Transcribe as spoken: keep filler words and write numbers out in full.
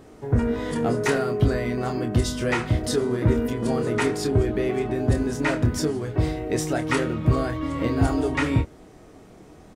I'm done playing, I'ma get straight to it. If you wanna get to it, baby, then then there's nothing to it. It's like you're the blunt and I'm the weed.